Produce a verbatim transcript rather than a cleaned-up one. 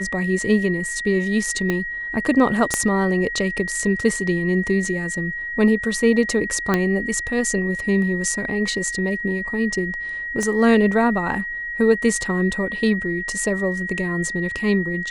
by his eagerness to be of use to me, I could not help smiling at Jacob's simplicity and enthusiasm when he proceeded to explain that this person with whom he was so anxious to make me acquainted was a learned rabbi, who at this time taught Hebrew to several of the gownsmen of Cambridge.